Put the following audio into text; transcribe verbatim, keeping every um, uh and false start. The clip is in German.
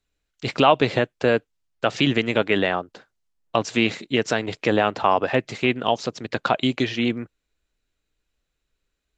Ich glaube, ich hätte da viel weniger gelernt, als wie ich jetzt eigentlich gelernt habe. Hätte ich jeden Aufsatz mit der K I geschrieben,